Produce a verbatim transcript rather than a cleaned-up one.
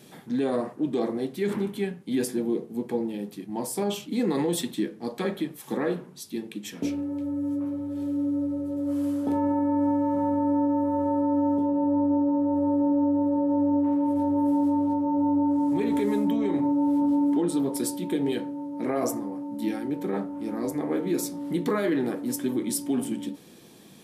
для ударной техники, если вы выполняете массаж и наносите атаки в край стенки чаши. Мы рекомендуем пользоваться стиками разного диаметра и разного веса. Неправильно, если вы используете